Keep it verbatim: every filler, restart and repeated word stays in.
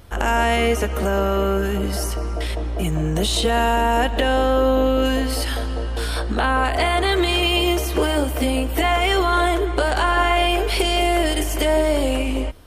Eyes are closed in the shadows. My enemies will think they won, but I'm here to stay.